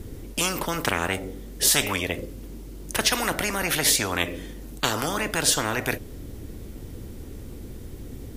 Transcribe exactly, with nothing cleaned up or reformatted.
Incontrare, seguire. Facciamo una prima riflessione. Amore personale per